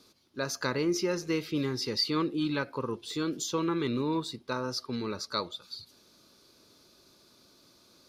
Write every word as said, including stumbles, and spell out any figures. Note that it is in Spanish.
Las carencias de financiación y la corrupción son a menudo citadas como las causas.